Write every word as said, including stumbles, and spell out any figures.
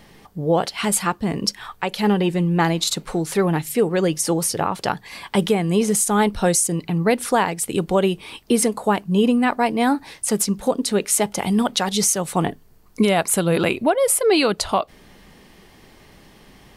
What has happened? I cannot even manage to pull through and I feel really exhausted after. Again, these are signposts and, and red flags that your body isn't quite needing that right now. So it's important to accept it and not judge yourself on it. Yeah, absolutely. What are some of your top